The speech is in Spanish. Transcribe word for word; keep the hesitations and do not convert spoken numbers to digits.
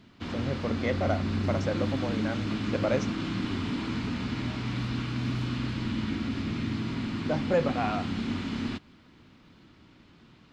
Entonces, ¿por qué? Para, para hacerlo como dinámico, ¿te parece? ¿Estás preparada?